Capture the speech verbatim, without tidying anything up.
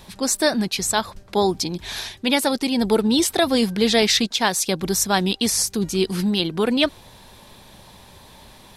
августа, на часах полдень. Меня зовут Ирина Бурмистрова, и в ближайший час я буду с вами из студии в Мельбурне.